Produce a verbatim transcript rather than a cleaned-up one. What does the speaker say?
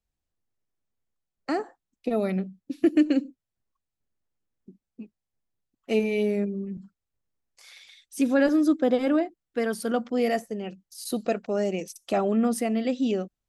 Ah, qué bueno. Em, si fueras un superhéroe, pero solo pudieras tener superpoderes que aún no se han elegido,